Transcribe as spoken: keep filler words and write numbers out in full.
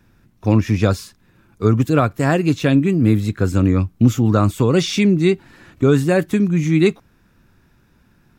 konuşacağız. Örgüt Irak'ta her geçen gün mevzi kazanıyor. Musul'dan sonra şimdi gözler tüm gücüyle